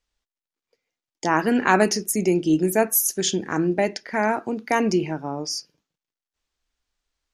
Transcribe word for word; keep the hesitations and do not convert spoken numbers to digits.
Darin arbeitet sie den Gegensatz zwischen Ambedkar und Gandhi heraus.